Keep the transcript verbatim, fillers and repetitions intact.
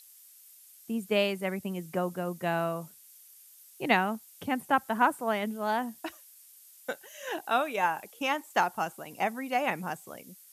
These days, everything is go, go, go. You know, can't stop the hustle, Angela. Oh, yeah. Can't stop hustling. Every day I'm hustling.